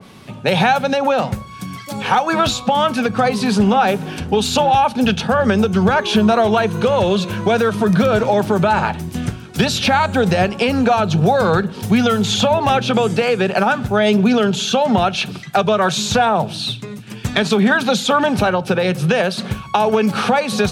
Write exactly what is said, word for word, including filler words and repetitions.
They have and they will. How we respond to the crises in life will so often determine the direction that our life goes, whether for good or for bad. This chapter then, in God's Word, we learn so much about David, and I'm praying we learn so much about ourselves. And so here's the sermon title today. It's this, uh, When Crisis